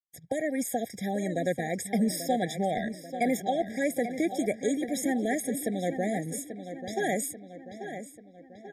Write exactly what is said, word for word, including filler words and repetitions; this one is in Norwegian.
buttery soft Italian leather bags, and so much more, and is all priced at fifty to eighty percent less than similar brands. Plus,